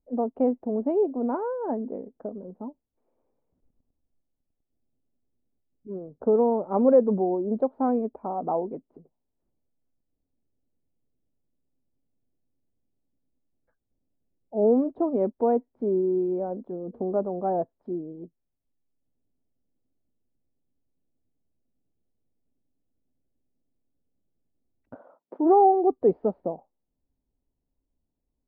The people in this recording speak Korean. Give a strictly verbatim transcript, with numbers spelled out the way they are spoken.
너 걔 동생이구나. 이제 그러면서. 음, 그런, 아무래도 뭐 인적 사항이 다 나오겠지. 엄청 예뻐했지. 아주 동가동가였지. 부러운 것도 있었어.